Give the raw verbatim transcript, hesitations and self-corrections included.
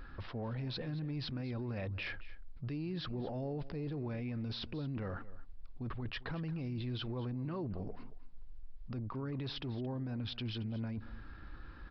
for his enemies may allege. These will all fade away in the splendor with which coming ages will ennoble the greatest of war ministers in the night.